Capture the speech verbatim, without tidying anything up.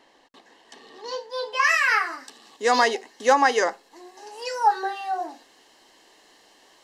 Ё-моё, ё-моё.